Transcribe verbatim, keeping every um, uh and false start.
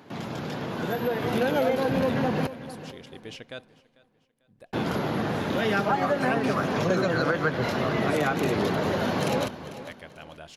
Szükséges lépéseket. De... Ekkertámadás.